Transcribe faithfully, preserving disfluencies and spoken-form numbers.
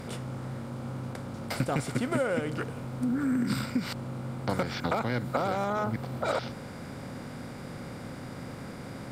Putain, c'est qui bug. Non mais c'est incroyable. Ah, ah.